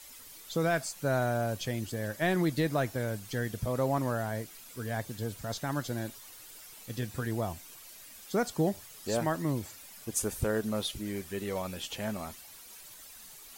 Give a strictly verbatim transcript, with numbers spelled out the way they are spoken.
So that's the change there. And we did like the Jerry Dipoto one where I reacted to his press conference, and it it did pretty well. So that's cool. Yeah. Smart move. It's the third most viewed video on this channel.